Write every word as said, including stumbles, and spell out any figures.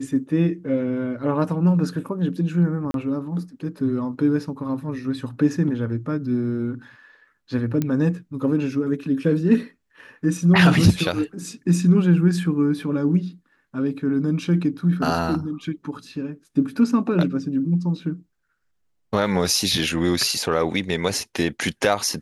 C'était. euh, Alors attends, non, parce que je crois que j'ai peut-être joué même à un jeu avant. C'était peut-être euh, un P E S encore avant. Je jouais sur P C, mais j'avais pas de. J'avais pas de manette. Donc en fait, je jouais avec les claviers. Et sinon, j'ai Ah oui, joué sur. purée. si- Et sinon, j'ai joué sur, euh, sur la Wii. Avec euh, le nunchuck et tout. Il fallait sauter le Ah. nunchuck pour tirer. C'était plutôt sympa. J'ai passé du bon temps dessus. Ouais, moi aussi, j'ai joué aussi sur la Wii, mais moi, c'était plus tard.